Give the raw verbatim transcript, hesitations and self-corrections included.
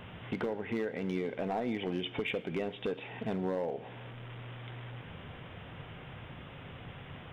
you go over here and you, and I usually just push up against it and roll.